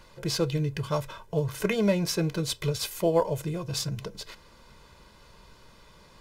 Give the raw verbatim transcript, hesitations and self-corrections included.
episode, you need to have all three main symptoms plus four of the other symptoms.